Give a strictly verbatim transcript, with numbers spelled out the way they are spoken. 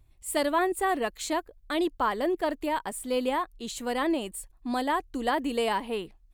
सर्वांचा रक्षक आणि पालनकर्त्या असलेल्या ईश्वरानेच मला तुला दिले आहे.